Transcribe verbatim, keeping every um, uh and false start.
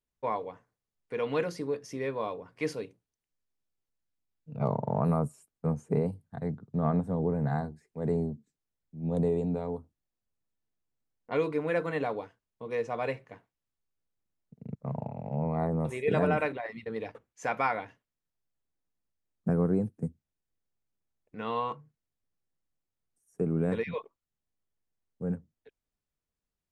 O agua. Pero muero si, bu- si bebo agua. ¿Qué soy? No, no, no sé. Algo- No, no se me ocurre nada. Si muere, muere bebiendo agua. Algo que muera con el agua. O que desaparezca. No, ay, no Os diré sé. la al- palabra clave. Mira, mira. Se apaga. La corriente. No. Te lo Celular. digo. Bueno.